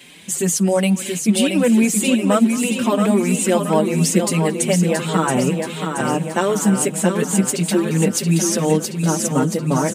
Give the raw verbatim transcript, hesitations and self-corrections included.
This morning, Eugene, when we see monthly condo resale volume sitting at ten-year high, uh, one thousand six hundred sixty-two units we sold last month in March.